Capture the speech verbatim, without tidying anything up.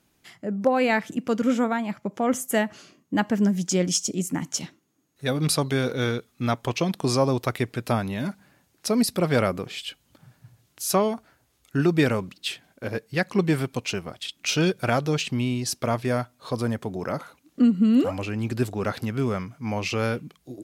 bojach i podróżowaniach po Polsce na pewno widzieliście i znacie. Ja bym sobie na początku zadał takie pytanie, co mi sprawia radość? Co lubię robić? Jak lubię wypoczywać? Czy radość mi sprawia chodzenie po górach? Mm-hmm. A może nigdy w górach nie byłem? Może